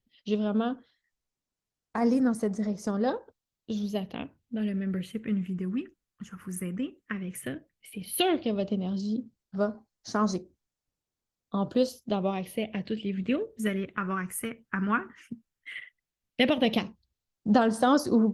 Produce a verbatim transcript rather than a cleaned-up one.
Je vais vraiment aller dans cette direction-là. Je vous attends dans le membership Une vie de oui. Je vais vous aider avec ça. C'est sûr que votre énergie va changer. En plus d'avoir accès à toutes les vidéos, vous allez avoir accès à moi n'importe quand. Dans le sens où